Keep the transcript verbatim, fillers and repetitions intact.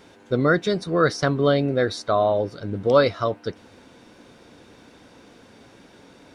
The merchants were assembling their stalls, and the boy helped to